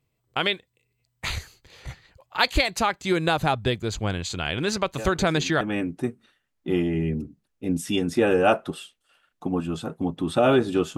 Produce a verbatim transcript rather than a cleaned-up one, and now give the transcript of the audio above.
I mean, I can't talk to you enough how big this win is tonight. And this is about the third time this year. Eh, en ciencia de datos. Como, yo, como tú sabes, yo soy